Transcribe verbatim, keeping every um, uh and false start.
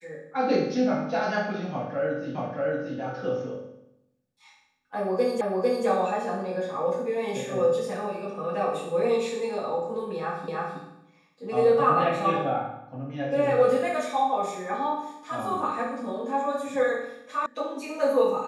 啊，对，基本上家家户户好吃，而且自己而是自己家特色。哎，我跟你讲我跟你讲，我还想起那个啥，我特别愿意吃，我哎哎。之前我一个朋友带我去，我愿意吃那个 okonomiyaki，就那个啊，叫大阪烧。对，我 Okonomiyaki。觉得那个超好吃，然后他做法嗯。还不同，他说就是他东京的做法